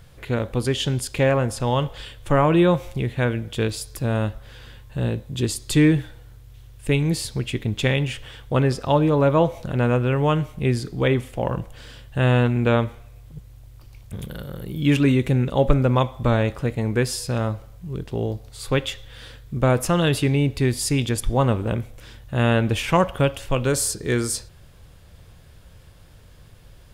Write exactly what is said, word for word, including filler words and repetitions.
uh, position, scale, and so on. For audio, you have just uh, uh, just two things which you can change. One is audio level, and another one is waveform. And uh, uh, usually you can open them up by clicking this uh, little switch, but sometimes you need to see just one of them. And the shortcut for this is